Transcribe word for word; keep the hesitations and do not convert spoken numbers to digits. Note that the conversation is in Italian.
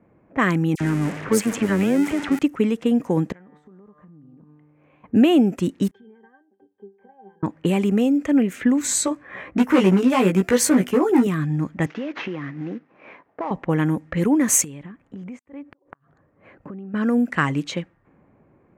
Terminano positivamente tutti quelli che incontrano sul loro cammino. Menti itineranti che creano e alimentano il flusso di quelle migliaia di persone che ogni anno, da dieci anni, popolano per una sera il distretto A, con in mano un calice.